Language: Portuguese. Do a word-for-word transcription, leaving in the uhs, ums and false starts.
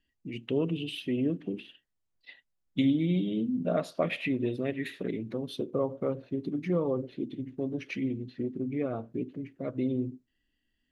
de todos os filtros e das pastilhas, né, de freio. Então, você troca filtro de óleo, filtro de combustível, filtro de ar, filtro de cabine.